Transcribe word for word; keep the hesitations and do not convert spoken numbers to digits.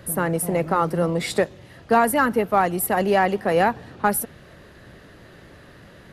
hastanesine kaldırılmıştı. Gaziantep valisi Ali Yerlikaya hastane